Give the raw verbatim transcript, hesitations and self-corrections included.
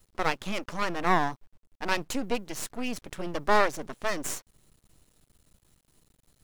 but I can't climb at all, and I'm too big to squeeze between the bars of the fence.